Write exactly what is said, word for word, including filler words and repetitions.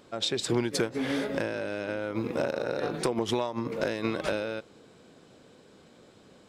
zestig minuten, uh, uh, Thomas Lam en uh